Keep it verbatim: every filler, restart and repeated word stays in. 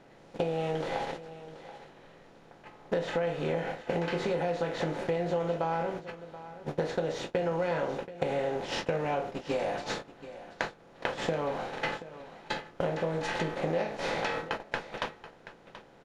and this right here, and you can see it has like some fins on the bottom that's going to spin around and stir out the gas. So I'm going to connect